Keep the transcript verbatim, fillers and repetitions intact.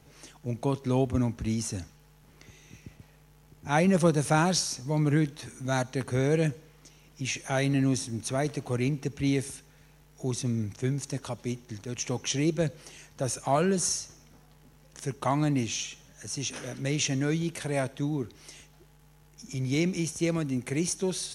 und Gott loben und preisen. Einer der Vers, den wir heute werden hören, ist einer aus dem zweiten Korintherbrief, aus dem fünften Kapitel. Dort steht geschrieben, dass alles vergangen ist. Es ist, man ist eine neue Kreatur. In jedem ist jemand in Christus,